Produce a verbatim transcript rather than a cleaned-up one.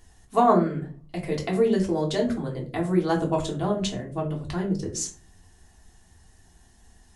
Von! Echoed every little old gentleman in every leather-bottomed armchair in Vondervoort-Eimerters.